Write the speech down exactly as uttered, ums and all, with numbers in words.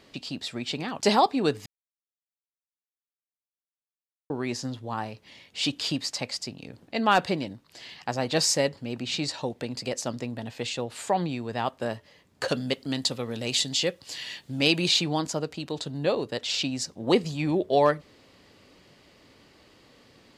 She keeps reaching out to help you with reasons why she keeps texting you, in my opinion. As I just said, maybe she's hoping to get something beneficial from you without the commitment of a relationship. Maybe she wants other people to know that she's with you, or